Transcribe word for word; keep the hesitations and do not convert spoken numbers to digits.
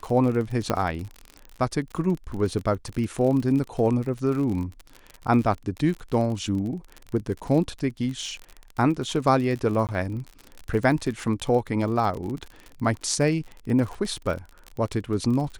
corner of his eye, that a group was about to be formed in the corner of the room, and that the Duc d'Anjou, with the Comte de Guiche and the Chevalier de Lorraine, prevented from talking aloud, might say in a whisper what it was not